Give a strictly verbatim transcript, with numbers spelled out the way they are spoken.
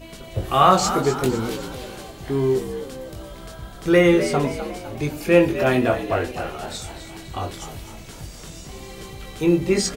ask Bethany to play some different kind of paltas also. In this